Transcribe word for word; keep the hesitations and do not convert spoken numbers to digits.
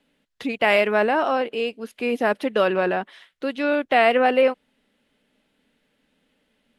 Three tier वाला और एक उसके हिसाब से डॉल वाला। तो जो टायर वाले